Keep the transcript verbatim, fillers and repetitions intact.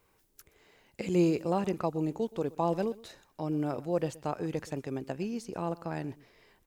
Eli Lahden kaupungin kulttuuripalvelut on vuodesta yhdeksänkymmentäviisi alkaen